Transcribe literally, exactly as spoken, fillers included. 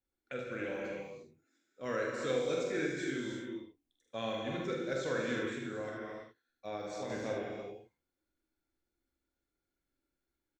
That's pretty awesome. All right, so let's get into um, you went to S R U, Super Rock, uh, Islamic Hubble.